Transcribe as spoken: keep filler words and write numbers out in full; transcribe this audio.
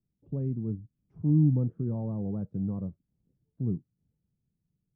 played was true Montreal Alouettes and not a fluke.